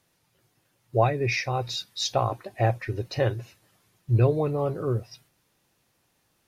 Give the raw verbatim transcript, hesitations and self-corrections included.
Why the shots stopped after the tenth, no one on Earth